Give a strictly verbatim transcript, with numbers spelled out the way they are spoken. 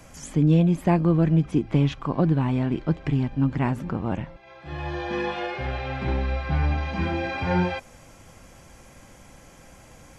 se njeni sagovornici teško odvajali od prijatnog razgovora.